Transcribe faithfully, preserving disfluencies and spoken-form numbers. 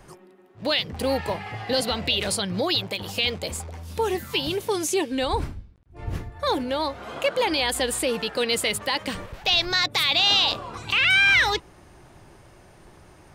Buen truco. Los vampiros son muy inteligentes. ¡Por fin funcionó! ¡Oh, no! ¿Qué planea hacer Sadie con esa estaca? ¡Te mataré!